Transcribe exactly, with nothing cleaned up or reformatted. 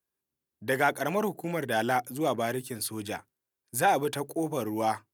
Daga ƙaramar hukumar Dala zuwa barikin soja, za a bi ta Ƙofar Ruwa